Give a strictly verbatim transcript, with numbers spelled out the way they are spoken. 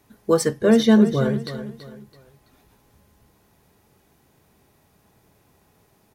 was a Persian word.